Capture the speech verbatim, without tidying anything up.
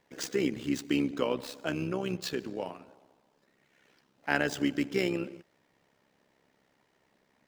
sixteen, he's been God's anointed one. And as we begin